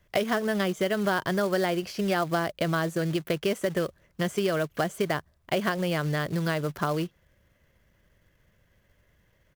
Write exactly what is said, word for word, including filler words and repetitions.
ꯑꯩꯍꯥꯛꯅ ꯉꯥꯏꯖꯔꯝꯕ ꯑꯅꯧꯕ ꯂꯥꯏꯔꯤꯛꯁꯤꯡ ꯌꯥꯎꯕ ꯑꯦꯃꯥꯖꯣꯟꯒꯤ ꯄꯦꯀꯦꯖ ꯑꯗꯨ ꯉꯁꯤ ꯌꯧꯔꯛꯄ ꯑꯁꯤꯗ ꯑꯩꯍꯥꯛꯅ ꯌꯥꯝꯅ ꯅꯨꯡꯉꯥꯏꯕ ꯐꯥꯎꯏ ꯫